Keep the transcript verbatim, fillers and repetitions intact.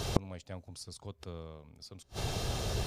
Nu mai știam cum să scot, să-mi scot